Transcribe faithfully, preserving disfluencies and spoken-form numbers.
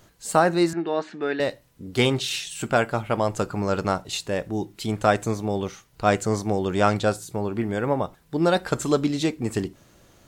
Sideways'in doğası böyle genç süper kahraman takımlarına, işte bu Teen Titans mı olur, Titans mı olur, Young Justice mi olur bilmiyorum ama bunlara katılabilecek nitelik.